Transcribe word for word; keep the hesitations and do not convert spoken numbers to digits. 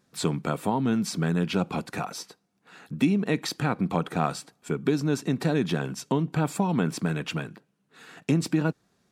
zum Performance Manager Podcast, dem Expertenpodcast für Business Intelligence und Performance Management. Inspiration